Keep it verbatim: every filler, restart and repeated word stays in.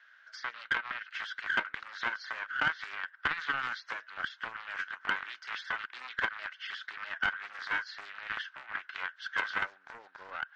некоммерческих организаций Абхазии призвана стать мостом между правительством и некоммерческими организациями республики, сказал Голгова.